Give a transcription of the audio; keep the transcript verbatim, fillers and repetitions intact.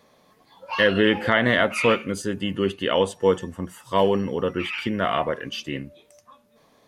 Er will keine Erzeugnisse, die durch die Ausbeutung von Frauen oder durch Kinderarbeit entstehen.